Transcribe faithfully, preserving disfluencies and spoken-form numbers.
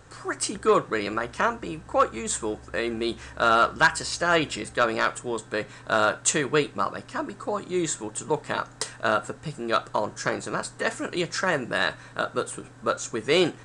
pretty good really, and they can be quite useful in the uh, latter stages going out towards the uh, two week mark. They can be quite useful to look at uh, for picking up on trends, and that's definitely a trend there uh, that's, that's within